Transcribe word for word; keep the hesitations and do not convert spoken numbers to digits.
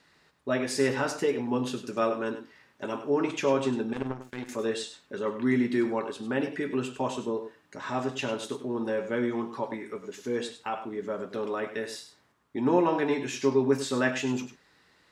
Like I say, it has taken months of development, and I'm only charging the minimum fee for this as I really do want as many people as possible to have a chance to own their very own copy of the first app we've ever done like this. You no longer need to struggle with selections